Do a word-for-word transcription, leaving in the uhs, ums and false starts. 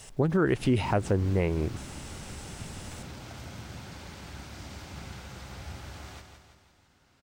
Wonder if he has a name.